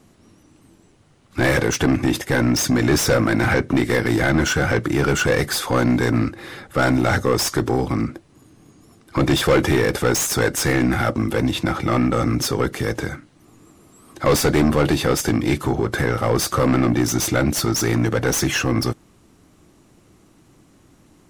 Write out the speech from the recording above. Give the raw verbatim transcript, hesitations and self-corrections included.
Naja, das stimmt nicht ganz. Melissa, meine halb nigerianische, halb irische Ex-Freundin, war in Lagos geboren. Und ich wollte ihr etwas zu erzählen haben, wenn ich nach London zurückkehrte. Außerdem wollte ich aus dem Eco-Hotel rauskommen, um dieses Land zu sehen, über das ich schon so